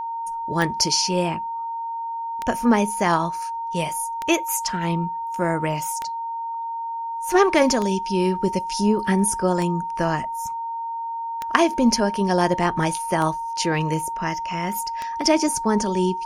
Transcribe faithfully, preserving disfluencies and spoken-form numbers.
want to share. But for myself, yes, it's time for a rest. So I'm going to leave you with a few unschooling thoughts. I have been talking a lot about myself during this podcast, and I just want to leave